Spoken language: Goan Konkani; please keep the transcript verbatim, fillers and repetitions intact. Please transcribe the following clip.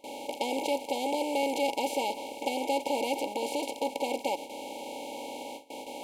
आमचें कॉमन मॅन जें आसा तांकां खरेंच बसूच उपकारता.